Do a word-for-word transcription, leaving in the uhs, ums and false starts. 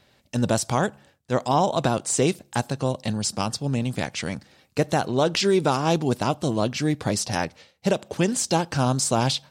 And the best part? They're all about safe, ethical, and responsible manufacturing. Get that luxury vibe without the luxury price tag. Hit up quince.com slash